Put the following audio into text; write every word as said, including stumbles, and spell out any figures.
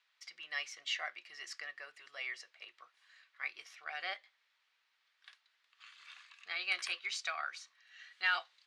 to be nice and sharp because it's going to go through layers of paper. All right, you thread it. Now you're going to take your stars. Now,